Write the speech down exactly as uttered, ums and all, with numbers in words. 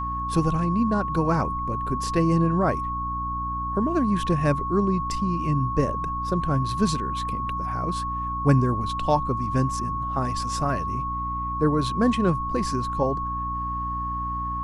so that I need not go out, but could stay in and write. Her mother used to have early tea in bed. Sometimes visitors came to the house, when there was talk of events in high society. There was mention of places called